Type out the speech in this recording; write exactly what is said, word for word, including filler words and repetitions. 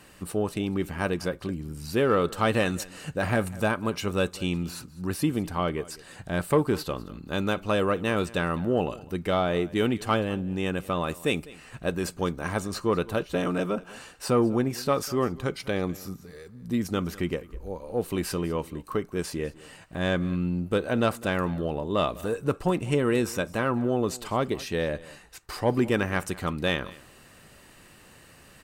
fourteen, we've had exactly zero tight ends that have that much of their team's receiving targets uh, focused on them. And that player right now is Darren Waller, the guy, the only tight end in the N F L, I think, at this point that hasn't scored a touchdown ever. So when he starts scoring touchdowns, these numbers could get awfully silly, awfully quick this year. Um, but enough Darren Waller love. The, the point here is that Darren Waller's target share is probably going to have to come down.